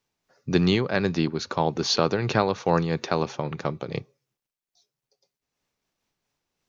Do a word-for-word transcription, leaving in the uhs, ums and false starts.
The new entity was called the Southern California Telephone Company.